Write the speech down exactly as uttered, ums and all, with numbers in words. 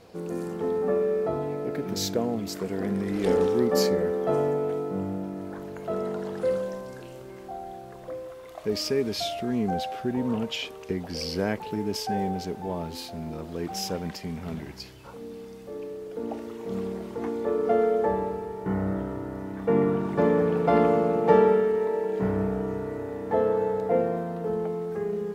Look at the stones that are in the uh, roots here. They say the stream is pretty much exactly the same as it was in the late seventeen hundreds.